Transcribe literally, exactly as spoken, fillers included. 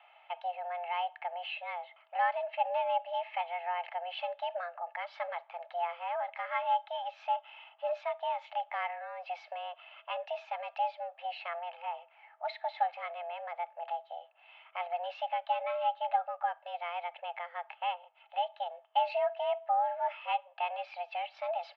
कि human right commissioner Lauren फिन्ने ने भी फेडरल रॉयल कमीशन की मांगों का समर्थन किया है और कहा है कि इससे हिंसा के असली कारणों, जिसमें एंटीसेमिटिज्म भी शामिल है, उसको सुलझाने में मदद मिलेगी। अल्बनीसी का कहना है कि लोगों को अपनी राय रखने का हक है, लेकिन एजियो के पूर्व हेड डेनिस रिचर्डसन इस